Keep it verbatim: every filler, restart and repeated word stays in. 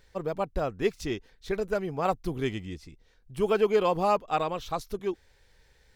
ব্যাপারটা দেখছে সেটাতে আমি মারাত্মক রেগে গিয়েছি। যোগাযোগের অভাব আর আমার স্বাস্থ্যকে